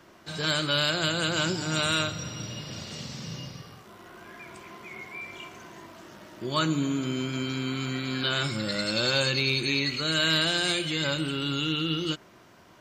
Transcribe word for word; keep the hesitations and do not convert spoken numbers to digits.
تلاها والنهار إذا جلاها